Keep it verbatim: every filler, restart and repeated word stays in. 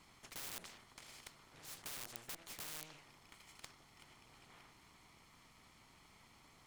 Spoils of victory.